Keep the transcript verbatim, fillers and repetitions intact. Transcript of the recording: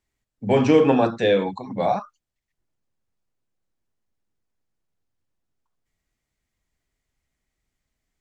Buongiorno Matteo, come va?